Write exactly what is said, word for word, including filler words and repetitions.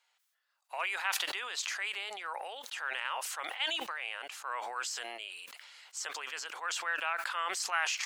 All you have to do is trade in your old turnout from any brand for a horse in need. Simply visit horseware dot com slash